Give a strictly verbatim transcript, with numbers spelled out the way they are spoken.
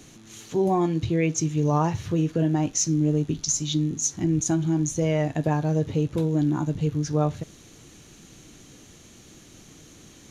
full-on periods of your life where you've got to make some really big decisions, and sometimes they're about other people and other people's welfare.